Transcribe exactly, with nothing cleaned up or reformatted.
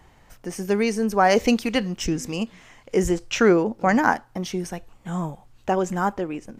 This is the reasons why I think you didn't choose me. Is it true or not? And she was like, no, that was not the reason.